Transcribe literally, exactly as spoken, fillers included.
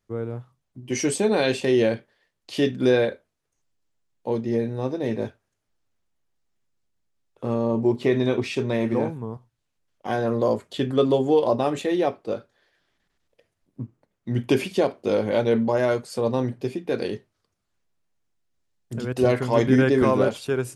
Böyle. Düşünsene şeyi. Kid'le o diğerinin adı neydi? Ee, bu kendini Lol ışınlayabilen. mu? Aynen Love. Kid'le Love'u adam şey yaptı. Müttefik yaptı. Yani bayağı sıradan müttefik de değil. Evet, Gittiler ilk önce bir Kaido'yu rekabet devirdiler.